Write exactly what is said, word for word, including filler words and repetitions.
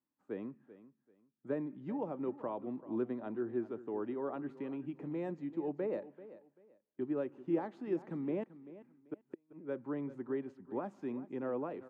thing, then you will have no problem living under his authority or understanding he commands you to obey it. You'll be like, he actually is commanding the thing that brings the greatest blessing in our life.